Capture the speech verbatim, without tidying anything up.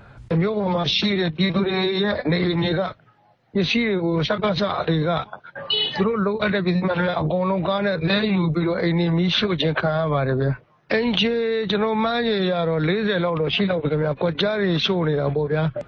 The new machine, people, Nega, you see, Sakasa, through look at the business of Gonogana, there you below any Misho Jenka, whatever. N J, General Maya, or Laser, or Shino, Kojari, showing about